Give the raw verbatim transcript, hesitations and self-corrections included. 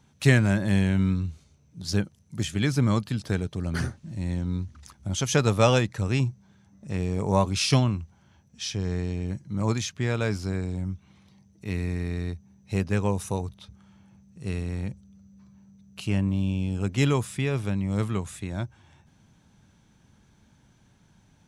כן, זה, בשבילי זה מאוד טלטל את עולמי. אני חושב שהדבר העיקרי, או הראשון, שמאוד השפיע עליי, זה היעדר ההופעות. כי אני רגיל להופיע ואני אוהב להופיע.